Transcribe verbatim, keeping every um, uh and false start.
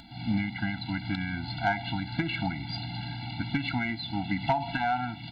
nutrients, which is actually fish waste. The fish waste will be pumped out of